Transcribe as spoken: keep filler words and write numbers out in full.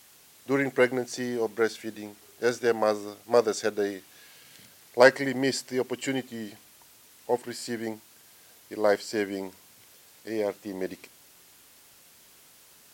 during pregnancy or breastfeeding, as their mother, mothers had a likely missed the opportunity of receiving the life-saving A R T medic